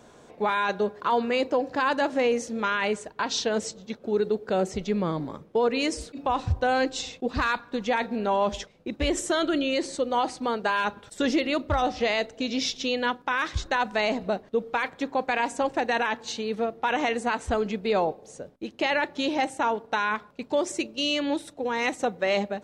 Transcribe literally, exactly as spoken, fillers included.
aumentam cada vez mais a chance de cura do câncer de mama. Por isso, é importante o rápido diagnóstico. E pensando nisso, nosso mandato sugeriu o projeto que destina parte da verba do Pacto de Cooperação Federativa para a realização de biópsia. E quero aqui ressaltar que conseguimos, com essa verba,